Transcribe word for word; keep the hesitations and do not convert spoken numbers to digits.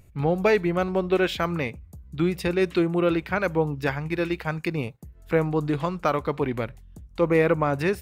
মুম্বাই বিমানবন্দরের সামনে দুই ছেলে তৈমুর আলী খান এবং জাহাঙ্গীর আলী খানকে নিয়ে ফ্রেমবন্দি হন তারকা পরিবার। তবে এর মাঝে